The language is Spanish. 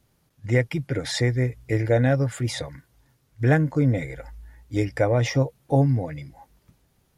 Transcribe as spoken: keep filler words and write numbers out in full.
De aquí procede el ganado frisón, blanco y negro, y el caballo homónimo.